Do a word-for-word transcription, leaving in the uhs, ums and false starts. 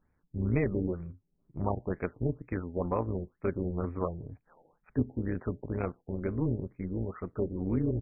Мебелин. Марка косметики с забавной историей названия. В тысяча девятьсот тринадцатом году некий юноша Терри Уильямс